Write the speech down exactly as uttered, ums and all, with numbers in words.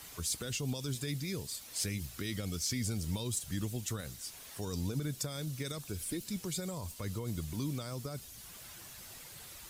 for special Mother's Day deals. Save big on the season's most beautiful trends. For a limited time, get up to fifty percent off by going to Blue Nile dot com.